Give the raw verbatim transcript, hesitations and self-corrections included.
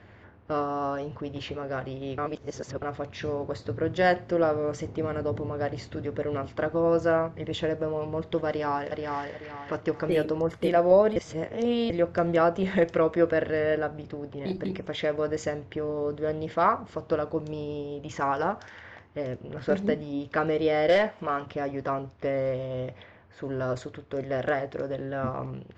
uh, in cui dici magari questa settimana faccio questo progetto, la settimana dopo magari studio per un'altra cosa. Mi piacerebbe mo- molto variare, variare, variare. Infatti ho cambiato Sì, molti sì. lavori e se- e li ho cambiati proprio per eh, l'abitudine, Mm, mm, perché facevo ad esempio due anni fa, ho fatto la commis di sala, eh, una sorta mhm. di cameriere, ma anche aiutante sul- su tutto il retro del,